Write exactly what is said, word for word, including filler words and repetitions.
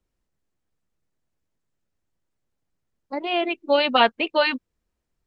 अरे अरे कोई बात नहीं, कोई